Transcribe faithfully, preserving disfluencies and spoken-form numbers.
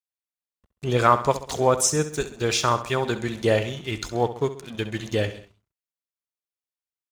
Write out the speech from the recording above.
Il remporte trois titres de champion de Bulgarie et trois coupes de Bulgarie.